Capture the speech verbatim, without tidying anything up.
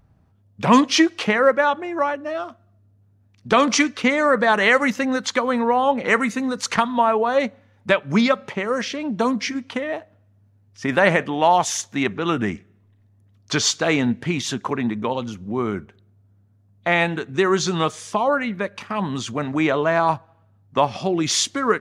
Don't you care about me right now? Don't you care about everything that's going wrong, everything that's come my way, that we are perishing? Don't you care? See, they had lost the ability to stay in peace according to God's word. And there is an authority that comes when we allow the Holy Spirit